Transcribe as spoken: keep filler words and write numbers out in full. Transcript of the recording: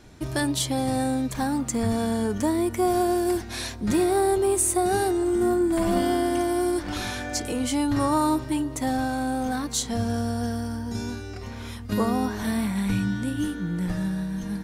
奔前旁的白鸽，电迷散落了，情绪莫名的拉扯，我还爱你呢。